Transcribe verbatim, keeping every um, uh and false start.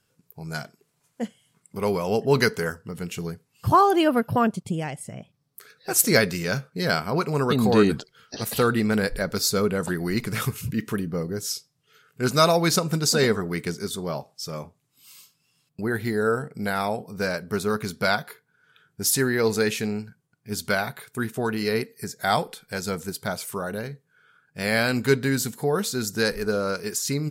on that. But oh well, well, we'll get there eventually. Quality over quantity, I say. That's the idea. Yeah, I wouldn't want to record Indeed. a thirty-minute episode every week. That would be pretty bogus. There's not always something to say every week as, as well. So we're here now that Berserk is back. The serialization is back. three forty-eight is out as of this past Friday. And good news, of course, is that it, uh, it seems